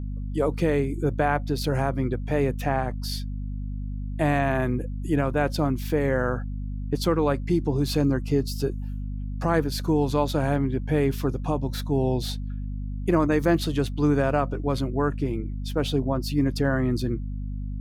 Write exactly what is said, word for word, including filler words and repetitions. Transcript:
okay, the Baptists are having to pay a tax and, you know, that's unfair. It's sort of like people who send their kids to private schools also having to pay for the public schools, you know, and they eventually just blew that up. It wasn't working, especially once Unitarians and